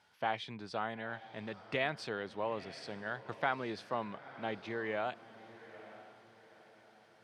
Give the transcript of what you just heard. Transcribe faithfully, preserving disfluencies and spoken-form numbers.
fashion designer and a dancer as well as a singer. Her family is from Nigeria.